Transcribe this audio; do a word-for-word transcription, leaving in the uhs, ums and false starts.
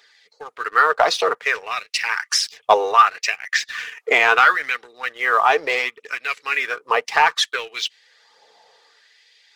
corporate America, I started paying a lot of tax, a lot of tax. And I remember one year I made enough money that my tax bill was